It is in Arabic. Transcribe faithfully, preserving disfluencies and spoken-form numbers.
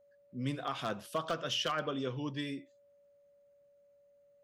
من أحد، فقط الشعب اليهودي